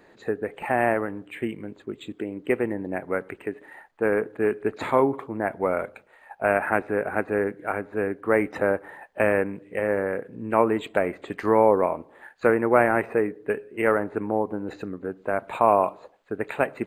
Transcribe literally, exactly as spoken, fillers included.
to the care and treatment which is being given in the network, because the, the, the total network uh, has a has a has a greater um, uh, knowledge base to draw on. So in a way, I say that E R Ns are more than the sum of their parts. So the collective